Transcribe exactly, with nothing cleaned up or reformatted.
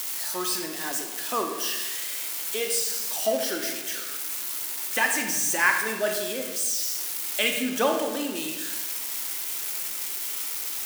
person and as a coach. It's culture changer. That's exactly what he is. And if you don't believe me,